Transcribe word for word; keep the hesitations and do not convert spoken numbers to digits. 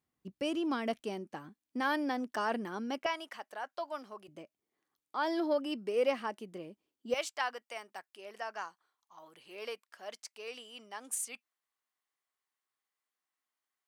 Repair ಮಾಡಕ್ಕೆ ಅಂತ ನಾನ್ ನನ್ ಕಾರ್‌ನ ಮೆಕ್ಯಾನಿಕ್ ಹತ್ರ ತಗೊಂಡ್ ಹೋಗಿದ್ದೆ. ಅಲ್ಲ್ ಹೋಗಿ ಬೇರೆ ಹಾಕಿದ್ರೆ ಎಷ್ಟ್ ಆಗತ್ತೆ ಅಂತ ಕೇಳ್ದಾಗ ಅವ್ರ್ ಹೇಳಿದ್ ಖರ್ಚ್ ಕೇಳಿ ನಂಗ್ ಸಿಟ್